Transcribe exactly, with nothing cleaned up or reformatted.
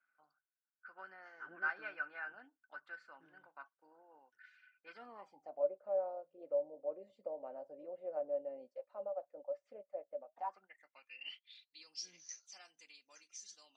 어, 그거는 나이의 아무래도 영향은 어쩔 수 없는 음. 것 같고, 예전에는 진짜 머리카락이 너무, 머리숱이 너무 많아서 미용실 가면은 이제 파마 같은 거 스트레이트 할 때 막 짜증 냈었거든. 미용실 음. 사람들이 머리숱이 너무